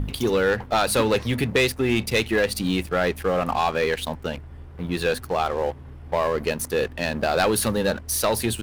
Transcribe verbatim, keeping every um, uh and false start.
particular, uh, so like you could basically take your S T E T H, right, throw it on Aave or something, and use it as collateral, borrow against it, and uh, that was something that Celsius was